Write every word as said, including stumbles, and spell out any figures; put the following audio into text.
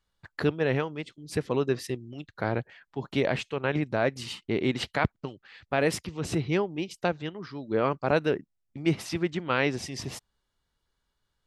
A câmera realmente, como você falou, deve ser muito cara, porque as tonalidades, eh, eles captam, parece que você realmente está vendo o jogo. É uma parada imersiva demais, assim, você